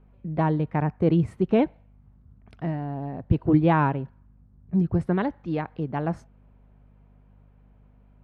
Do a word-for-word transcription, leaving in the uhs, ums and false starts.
dalle caratteristiche eh, peculiari di questa malattia e dalla